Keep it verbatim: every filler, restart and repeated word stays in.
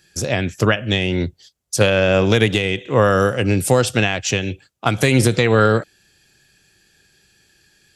and threatening to litigate or an enforcement action on things that they were